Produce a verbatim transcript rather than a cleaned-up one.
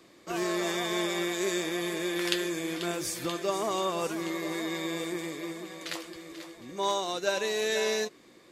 مثل داری مادر